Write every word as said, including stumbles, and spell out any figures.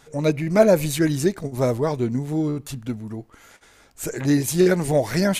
on a du mal à visualiser qu'on va avoir de nouveaux types de boulots. Les I A ne vont rien